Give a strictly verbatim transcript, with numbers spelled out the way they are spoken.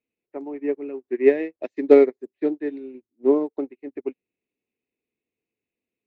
Estamos hoy día con las autoridades haciendo la recepción del nuevo contingente policial.